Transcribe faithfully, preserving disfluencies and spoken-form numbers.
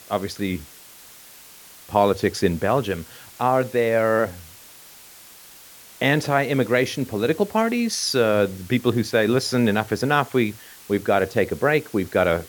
obviously politics in Belgium. Are there anti-immigration political parties, uh, people who say, listen, enough is enough, we, we've got to take a break, we've got to